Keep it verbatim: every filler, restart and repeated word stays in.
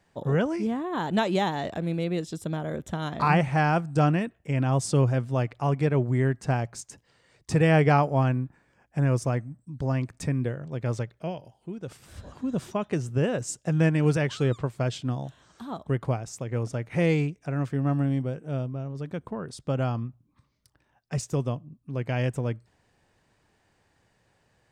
Really? Yeah. Not yet. I mean, maybe it's just a matter of time. I have done it, and also have like, I'll get a weird text. Today I got one, and it was like blank Tinder. Like I was like, oh, who the f- who the fuck is this? And then it was actually a professional oh. request. Like it was like, hey, I don't know if you remember me, but um, I was like, of course. But um, I still don't. Like I had to like